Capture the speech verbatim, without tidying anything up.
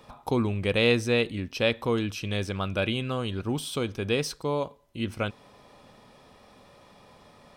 l'ungherese, il ceco, il cinese mandarino, il russo, il tedesco, il francese.